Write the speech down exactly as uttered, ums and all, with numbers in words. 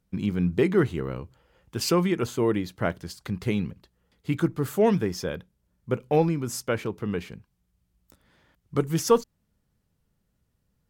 An even bigger hero, the Soviet authorities practiced containment. He could perform, they said, but only with special permission. But Vysotsky